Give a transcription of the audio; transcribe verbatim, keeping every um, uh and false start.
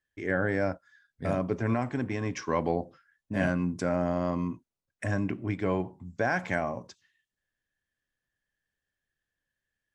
area, yeah. uh, but they're not going to be any trouble. Yeah. And, um, and we go back out